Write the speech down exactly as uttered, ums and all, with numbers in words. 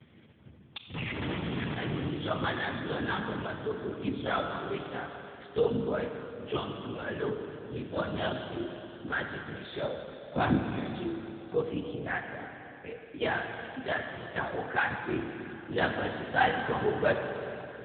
Stoneboy, John Tualo, Nippon Nelson, Magic Michelle, Kwame Nkrumah, Kofi Kinata, ya, dan kita okasi, yang bersekali kehubat